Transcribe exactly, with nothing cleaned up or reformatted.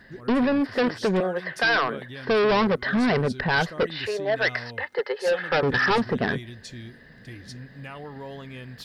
even since the will was found. So long a time had passed that she never expected to hear from the house again. Now we're rolling into